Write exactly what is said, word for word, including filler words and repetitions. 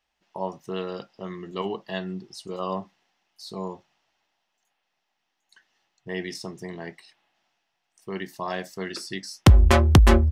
of the um, low end as well. So maybe something like thirty-five, thirty-six.